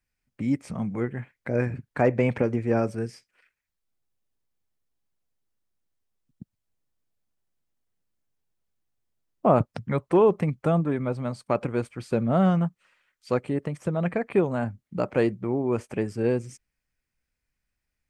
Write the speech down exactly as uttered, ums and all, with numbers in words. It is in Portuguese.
Pizza, hambúrguer. Cai, cai bem pra aliviar às vezes. Ó, eu tô tentando ir mais ou menos quatro vezes por semana. Só que tem semana que é aquilo, né? Dá pra ir duas, três vezes.